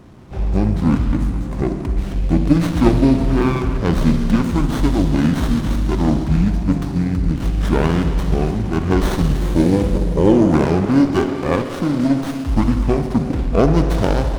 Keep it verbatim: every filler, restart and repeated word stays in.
hundred different colors, but this jumbo pair has a different set of laces that are weaved between his giant tongue that has some foam all around it that actually looks pretty comfortable. On the top,